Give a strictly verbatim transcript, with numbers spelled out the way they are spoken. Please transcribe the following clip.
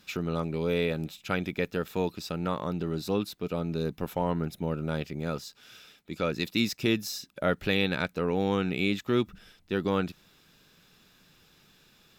them along the way, and trying to get their focus on not on the results but on the performance more than anything else. Because if these kids are playing at their own age group, they're going to